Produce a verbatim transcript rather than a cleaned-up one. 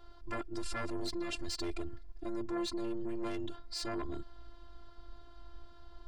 But the father was not mistaken, and the boy's name remained Solomon.